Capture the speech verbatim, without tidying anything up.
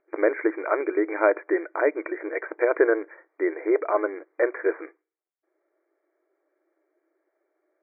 menschlichen Angelegenheit den eigentlichen Expertinnen, den Hebammen, entrissen.